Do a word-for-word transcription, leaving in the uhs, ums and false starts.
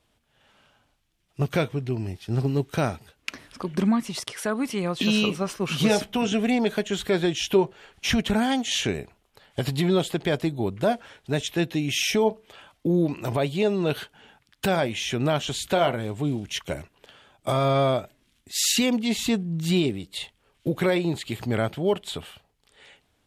Ну, как вы думаете? Ну, ну как? Сколько драматических событий, я вот сейчас и заслушалась. Я в то же время хочу сказать, что чуть раньше, это девяносто пятый год, да, значит, это еще у военных та еще наша старая выучка. семьдесят девять украинских миротворцев